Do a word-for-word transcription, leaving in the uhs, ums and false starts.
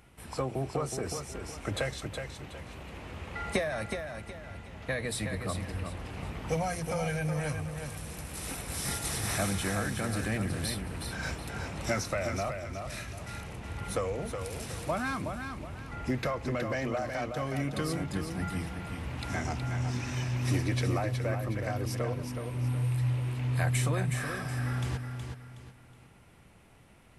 So what's this? Protection? Protection? Yeah, yeah, yeah. Yeah, I guess you could call it. Then why you throwing it in the river? Haven't you heard? Guns are dangerous. That's fair enough. So, what happened? What happened? You talked to McBain like I told you to? You get your life back from the guy that stole it? Actually,